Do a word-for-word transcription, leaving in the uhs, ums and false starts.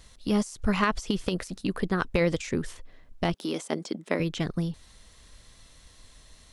Yes, perhaps he thinks you could not bear the truth, Becky assented very gently.